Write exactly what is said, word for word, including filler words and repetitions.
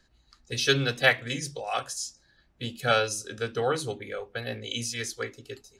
They shouldn't attack these blocks because the doors will be open, and the easiest way to get to